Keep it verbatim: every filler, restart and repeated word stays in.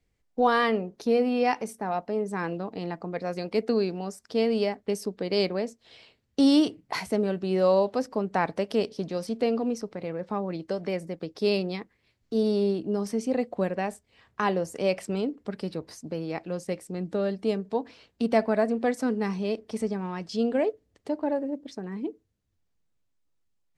Juan, ¿qué día estaba pensando en la conversación que tuvimos? ¿Qué día de superhéroes? Y ah, se me olvidó pues contarte que, que yo sí tengo mi superhéroe favorito desde pequeña y no sé si recuerdas a los X-Men, porque yo pues veía los X-Men todo el tiempo y te acuerdas de un personaje que se llamaba Jean Grey. ¿Te acuerdas de ese personaje?